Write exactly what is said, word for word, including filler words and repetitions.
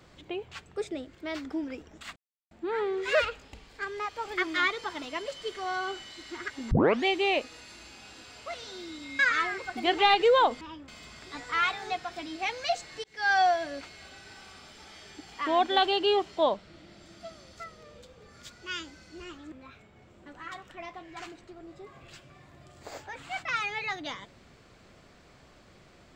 कुछ नहीं, मैं घूम रही हूँ। अब मैं पकड़ूंगा। आरू पकड़ेगा मिष्टी को। देगे गिर जाएगी वो। अब आरू ने पकड़ी है मिष्टी को। चोट लगेगी उसको। नहीं नहीं। अब आरू खड़ा कर जरा मिष्टी को नीचे। उसके पैर में लग जाए।